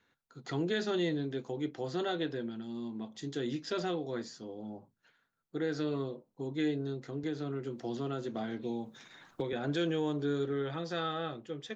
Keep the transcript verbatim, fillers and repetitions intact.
그 경계선이 있는데 거기 벗어나게 되면은 막 진짜 익사사고가 있어. 그래서 거기에 있는 경계선을 좀 벗어나지 말고 거기 안전요원들을 항상 좀